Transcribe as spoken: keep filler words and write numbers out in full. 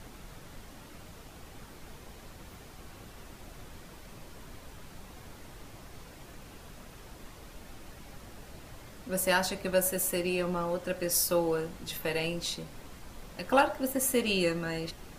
Você acha que você seria uma outra pessoa diferente? É claro que você seria, mas